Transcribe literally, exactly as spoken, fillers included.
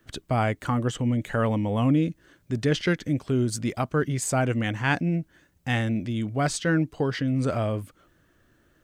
by Congresswoman Carolyn Maloney. The district includes the Upper East Side of Manhattan and the western portions of